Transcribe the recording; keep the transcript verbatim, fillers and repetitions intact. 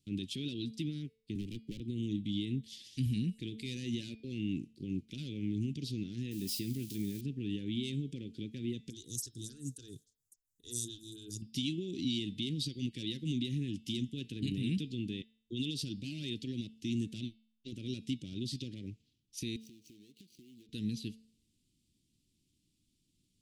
De hecho, la última, que no recuerdo muy bien, uh-huh. creo que era ya con, con, claro, el mismo personaje, el de siempre, el Terminator, pero ya viejo, pero creo que había, pele- se peleaban entre el antiguo y el viejo, o sea, como que había como un viaje en el tiempo de Terminator, uh-huh. donde uno lo salvaba y otro lo mataba, intentaba matar a la tipa, algo así todo raro. Sí, sí, sí, de hecho sí, yo también soy